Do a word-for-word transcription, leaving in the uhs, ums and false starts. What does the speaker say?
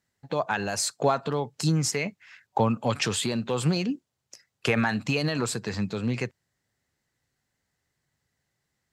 a las cuatro quince con ochocientos mil, que mantiene los setecientos mil que